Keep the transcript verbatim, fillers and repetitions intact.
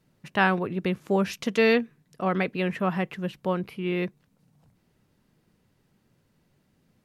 understand what you've been forced to do, or might be unsure how to respond to you.